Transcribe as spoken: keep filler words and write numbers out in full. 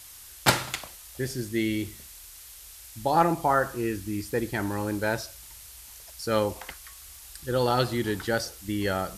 This is the bottom part is the Steadicam Merlin vest. So it allows you to adjust the uh,